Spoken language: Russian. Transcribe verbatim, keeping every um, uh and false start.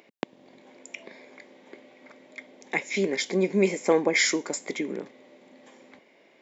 афина что не вместит в самую большую кастрюлю